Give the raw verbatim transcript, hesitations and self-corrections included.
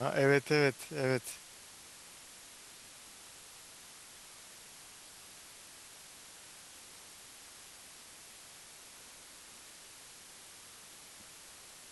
Ha, evet evet evet.